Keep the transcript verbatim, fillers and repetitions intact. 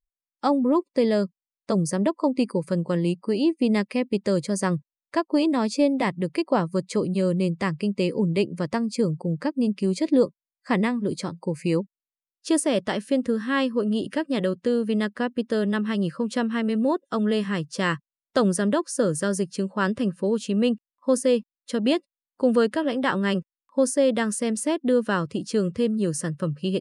Ông Brooke Taylor, Tổng Giám đốc Công ty Cổ phần Quản lý Quỹ Vinacapital cho rằng các quỹ nói trên đạt được kết quả vượt trội nhờ nền tảng kinh tế ổn định và tăng trưởng cùng các nghiên cứu chất lượng, khả năng lựa chọn cổ phiếu. Chia sẻ tại phiên thứ hai Hội nghị các nhà đầu tư Vinacapital năm hai nghìn không trăm hai mươi mốt, ông Lê Hải Trà, Tổng Giám đốc Sở Giao dịch Chứng khoán Thành phố Hồ Chí Minh, H O S E, cho biết, cùng với các lãnh đạo ngành, H O S E đang xem xét đưa vào thị trường thêm nhiều sản phẩm khí hiện